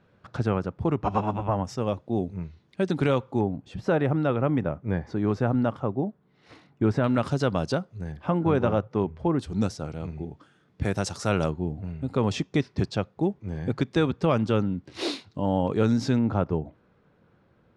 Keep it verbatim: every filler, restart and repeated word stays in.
하자마자 포를 바바바바바 써갖고 음. 하여튼 그래갖고 쉽사리 함락을 합니다. 네. 그래서 요새 함락하고 요새 함락하자마자 네. 항구에다가 음. 또 포를 존나 쏴 그래갖고 음. 배 다 작살나고 음. 그러니까 뭐 쉽게 되찾고 네. 그때부터 완전 어, 연승 가도